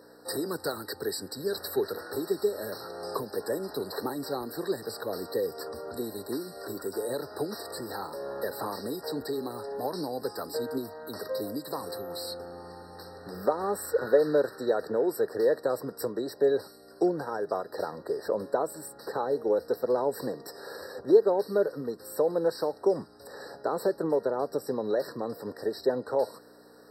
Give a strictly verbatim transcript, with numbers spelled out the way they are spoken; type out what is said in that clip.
Thementag präsentiert von der P D G R. Kompetent und gemeinsam für Lebensqualität. w w w punkt p d g r punkt c h. Erfahr mehr zum Thema morgen Abend am sieben in der Klinik Waldhaus. Was, wenn man die Diagnose kriegt, dass man zum Beispiel unheilbar krank ist und dass es keinen guten Verlauf nimmt? Wie geht man mit so einem Schock um? Das hat der Moderator Simon Lechmann von Christian Koch